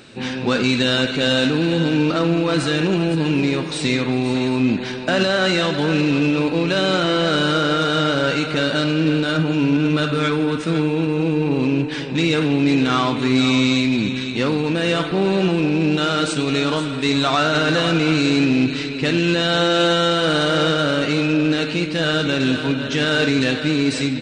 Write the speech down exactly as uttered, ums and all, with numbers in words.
وإذا كالوهم أو وزنوهم يخسرون ألا يظن أولئك أنهم مبعوثون ليوم عظيم يوم يقوم الناس لرب العالمين كلا إن كتاب الفجار لفي سجين